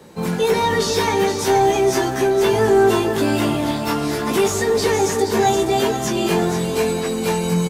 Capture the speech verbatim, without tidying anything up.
You never share your toys or communicate. I guess I'm just a play date to you.